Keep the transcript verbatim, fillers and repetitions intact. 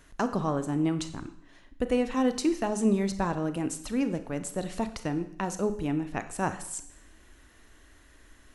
Alcohol is unknown to them, but they have had a two thousand years battle against three liquids that affect them as opium affects us.